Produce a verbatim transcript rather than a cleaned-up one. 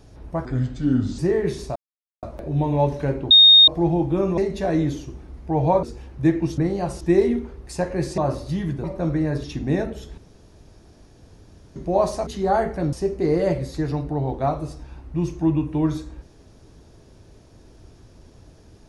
para que a gente exerça o manual do crédito prorrogando a isso, prorroga de bem hasteio, que se acrescentam as dívidas e também as investimentos, possa tirar também C P R sejam prorrogadas dos produtores